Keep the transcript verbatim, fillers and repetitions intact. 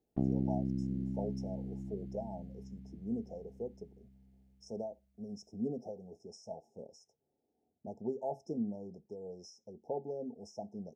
your life to falter or fall down if you communicate effectively. So that means communicating with yourself first. Like, we often know that there is a problem or something that